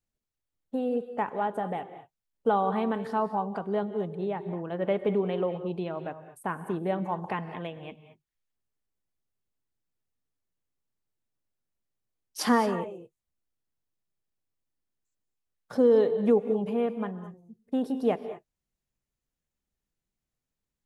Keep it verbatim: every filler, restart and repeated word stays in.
พี่กะว่าจะแบบรอให้มันเข้าพร้อมกับเรื่องอื่นที่อยากดูแล้วจะได้ไปดูในโรงทีเดียวแบบสามสี่เรื่องพร้อมกันอะไรเงี้ยใช่คืออยู่กรุงเทพมันพี่ขี้เกียจ